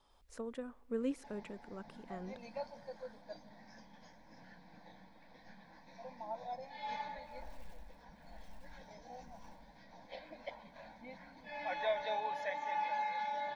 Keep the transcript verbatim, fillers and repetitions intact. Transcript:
Soldier, release Ojo the Lucky End.